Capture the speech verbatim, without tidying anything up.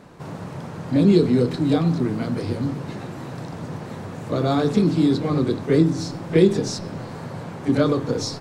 Many of you are too young to remember him, but I think he is one of the greatest, greatest developers